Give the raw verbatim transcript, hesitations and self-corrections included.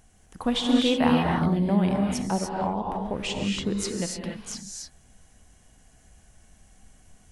The question gave out an annoyance out of all proportion to its significance.